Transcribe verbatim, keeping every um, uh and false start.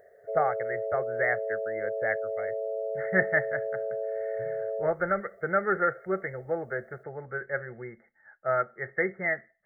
talk and they spell disaster for you at Sacrifice. Well, the number the numbers are slipping a little bit, just a little bit every week. Uh, if they can't